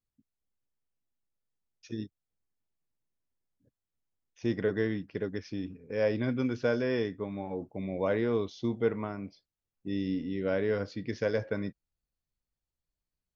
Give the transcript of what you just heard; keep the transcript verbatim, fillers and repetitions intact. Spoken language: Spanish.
Sí, sí, creo que vi, creo que sí. Eh, ahí no es donde sale como, como varios Supermans y, y varios, así que sale hasta Nick.